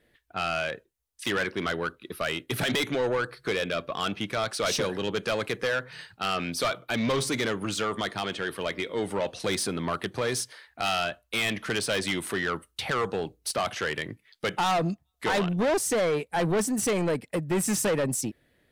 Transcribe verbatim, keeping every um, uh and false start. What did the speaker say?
uh, theoretically my work, if I if I make more work, could end up on Peacock. So I sure. feel a little bit delicate there. Um, so I, I'm mostly going to reserve my commentary for like the overall place in the marketplace uh, and criticize you for your terrible stock trading. But um, I on. will say, I wasn't saying like this is sight unseen.